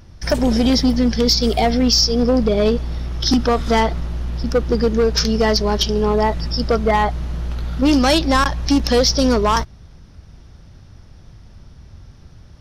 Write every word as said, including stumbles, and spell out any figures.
Couple videos we've been posting every single day. Keep up that, keep up the good work for you guys watching and all that. Keep up that. We might not be posting a lot